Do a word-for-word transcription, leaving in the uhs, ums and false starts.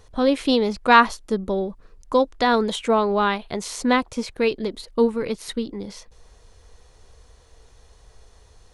Polyphemus grasped the bowl, gulped down the strong wine, and smacked his great lips over its sweetness.